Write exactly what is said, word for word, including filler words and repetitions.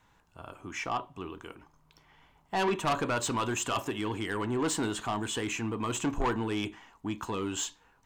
uh, who shot Blue Lagoon. And we talk about some other stuff that you'll hear when you listen to this conversation, but most importantly, we close